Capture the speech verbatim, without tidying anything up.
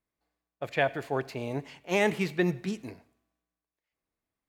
of chapter fourteen, and he's been beaten.